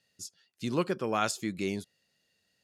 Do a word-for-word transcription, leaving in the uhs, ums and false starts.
If you look at the last few games,